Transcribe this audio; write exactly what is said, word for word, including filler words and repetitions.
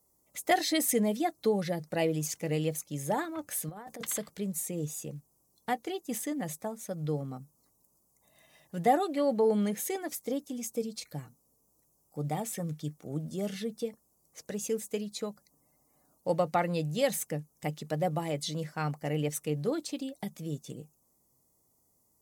Старшие сыновья тоже отправились в королевский замок свататься к принцессе, а третий сын остался дома. В дороге оба умных сына встретили старичка. «Куда, сынки, путь держите?» — спросил старичок. Оба парня дерзко, как и подобает женихам королевской дочери, ответили: